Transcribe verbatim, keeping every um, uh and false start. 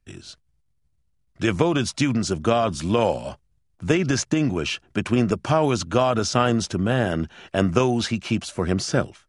Devoted students of God's law, they distinguish between the powers God assigns to man and those he keeps for himself.